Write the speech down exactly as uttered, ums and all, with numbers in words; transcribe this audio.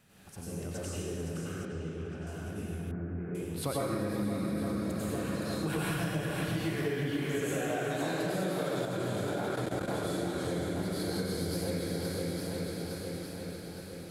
So, well, you could, you could say that.